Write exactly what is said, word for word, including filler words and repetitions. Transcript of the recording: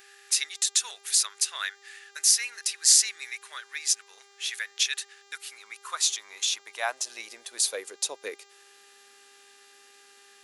continued to talk for some time, and seeing that he was seemingly quite reasonable, she ventured, looking at me questioningly as she began to lead him to his favourite topic.